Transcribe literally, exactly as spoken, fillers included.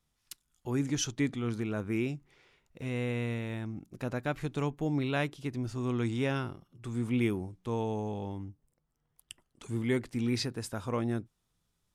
Ο ίδιος ο τίτλος δηλαδή ε, κατά κάποιο τρόπο μιλάει και για τη μεθοδολογία του βιβλίου. Το, το βιβλίο εκτιλήσεται στα χρόνια